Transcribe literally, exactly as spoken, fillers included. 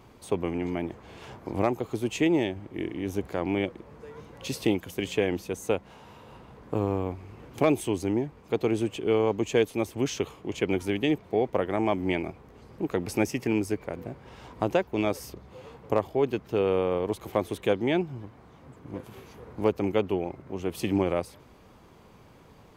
особое внимание. В рамках изучения языка мы частенько встречаемся с э, французами, которые изуч... обучаются у нас в высших учебных заведениях по программе обмена, ну, как бы с носителем языка, да. А так у нас проходит э, русско-французский обмен в этом году уже в седьмой раз.